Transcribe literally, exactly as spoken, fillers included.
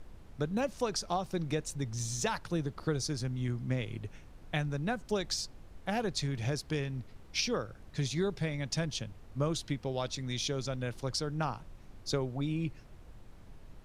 But Netflix often gets exactly the criticism you made. And the Netflix attitude has been, sure, because you're paying attention. Most people watching these shows on Netflix are not. So we